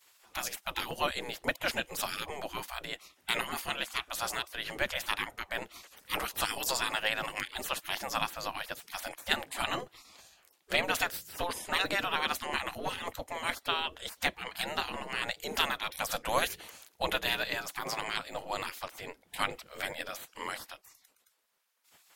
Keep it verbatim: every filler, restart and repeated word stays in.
dass ich bei der Horror ihn nicht mitgeschnitten zu haben, worauf er die enorme Freundlichkeit besessen hat, für die ich ihm wirklich sehr dankbar bin, einfach zu Hause seine Rede nochmal einzusprechen, sodass wir sie euch jetzt präsentieren können. Wem das jetzt so schnell geht oder wer das nochmal in Ruhe angucken möchte, ich gebe am Ende auch nochmal eine Internetadresse durch, unter der ihr das Ganze nochmal in Ruhe nachvollziehen könnt, wenn ihr das möchtet.